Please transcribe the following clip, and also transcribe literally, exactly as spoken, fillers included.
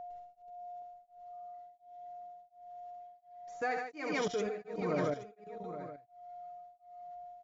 Совсем что ли дура?